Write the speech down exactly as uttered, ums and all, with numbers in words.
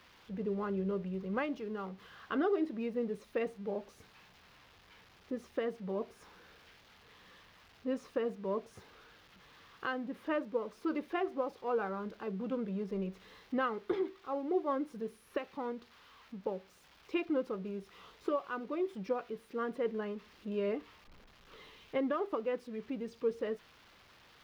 to be the one you'll not be using. Mind you, now I'm not going to be using this first box this first box this first box and the first box. So the first box all around, I wouldn't be using it. Now I will move on to the second box. Take note of this. So I'm going to draw a slanted line here, and don't forget to repeat this process